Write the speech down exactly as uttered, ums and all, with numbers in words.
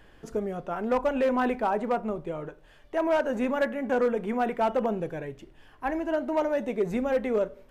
कमी होता आणि लोकांना ही मालिका अजिबात नव्हती आवडत. त्यामुळे आता झी मराठीने ठरवलं की ही मालिका आता बंद करायची. आणि मित्रांनो तुम्हाला माहिती आहे की झी मराठीवर